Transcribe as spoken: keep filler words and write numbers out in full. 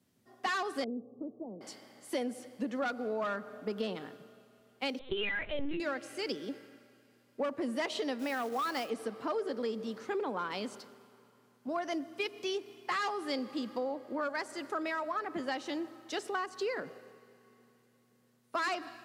thousand percent since the drug war began. And here in New York City, where possession of marijuana is supposedly decriminalized, more than fifty thousand people were arrested for marijuana possession just last year. five